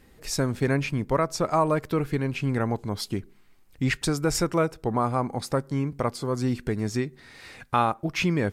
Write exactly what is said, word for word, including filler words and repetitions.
Jsem finanční poradce a lektor finanční gramotnosti. Již přes deset let pomáhám ostatním pracovat s jejich penězi a učím je